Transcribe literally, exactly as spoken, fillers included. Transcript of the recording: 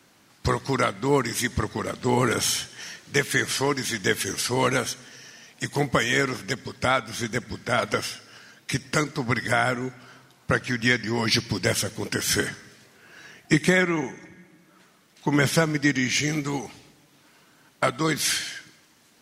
procuradores e procuradoras, defensores e defensoras e companheiros deputados e deputadas que tanto brigaram para que o dia de hoje pudesse acontecer. E quero começar me dirigindo a dois